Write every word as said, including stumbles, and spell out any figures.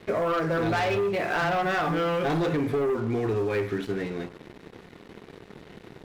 or they're made, I don't know. I'm looking forward more to the wafers than anything.